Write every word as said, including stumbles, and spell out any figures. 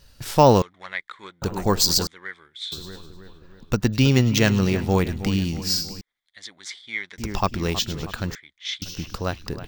I followed when I could the courses of the rivers, but the demon generally avoided these, as it was here that the population of the country chiefly collected.